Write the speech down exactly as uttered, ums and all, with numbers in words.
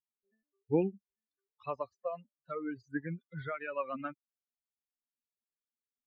Бұл Қазақстан тәуелсіздігін жариялағаннан